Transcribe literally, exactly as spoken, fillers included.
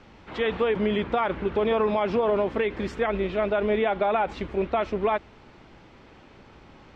Cei doi militari, plutonierul major Onofrei Cristian din Jandarmeria Galați și fruntașul Vlad